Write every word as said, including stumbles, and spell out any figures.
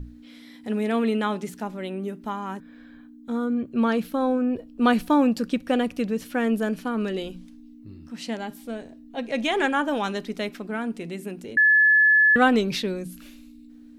And we're only now discovering new paths. Um, my phone, my phone to keep connected with friends and family. Mm. Gosh, yeah, that's uh, again another one that we take for granted, isn't it? Running shoes.